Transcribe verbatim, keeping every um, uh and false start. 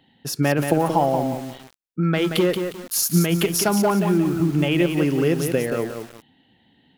this metaphor home, make it make it someone who, who natively lives there